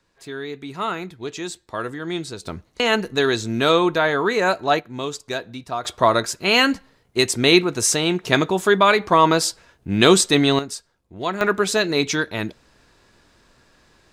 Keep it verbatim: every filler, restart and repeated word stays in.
bacteria behind, which is part of your immune system. And there is no diarrhea like most gut detox products, and it's made with the same chemical-free body promise, no stimulants, one hundred percent nature, and